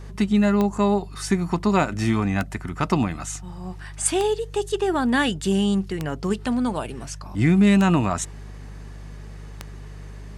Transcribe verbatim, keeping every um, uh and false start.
的な老化を防ぐことが重要になってくるかと思います。生理的ではない原因というのはどういったものがありますか？有名なのが